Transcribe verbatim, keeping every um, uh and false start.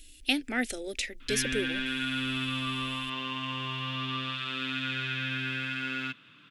Aunt Martha looked her disapproval.